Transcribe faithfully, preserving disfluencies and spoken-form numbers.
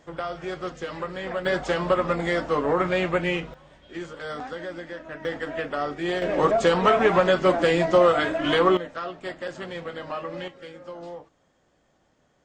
डाल दिए तो चैम्बर नहीं बने, चैम्बर बन गए तो रोड नहीं बनी, इस जगह जगह खड्डे करके डाल दिए। और चैम्बर भी बने तो कहीं तो लेवल निकाल के कैसे नहीं बने मालूम नहीं, कहीं तो वो